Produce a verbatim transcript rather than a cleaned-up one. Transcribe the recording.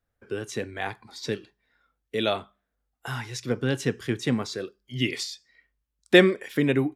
bedre til at mærke mig selv, eller ah, jeg skal være bedre til at prioritere mig selv. Yes, dem finder du